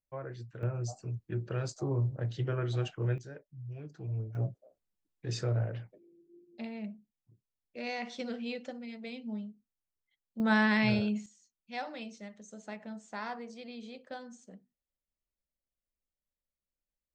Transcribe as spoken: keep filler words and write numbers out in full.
hora de trânsito. E o trânsito aqui em Belo Horizonte, pelo menos, é muito ruim, viu? Esse horário. É, é, aqui no Rio também é bem ruim. É, Mas realmente, né? A pessoa sai cansada e dirigir cansa.